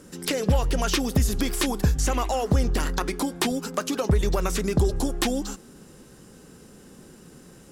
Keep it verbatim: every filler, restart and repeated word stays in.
Can't walk in my shoes, this is big food. Summer or winter, I be cool cool, but you don't really wanna see me go cuckoo.